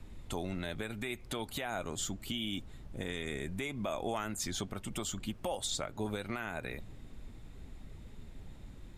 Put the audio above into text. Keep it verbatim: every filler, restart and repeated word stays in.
un verdetto chiaro su chi eh, debba o anzi soprattutto su chi possa governare